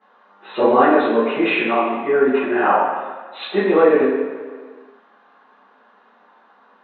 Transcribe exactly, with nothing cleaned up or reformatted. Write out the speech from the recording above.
Salina's location on the Erie Canal stimulated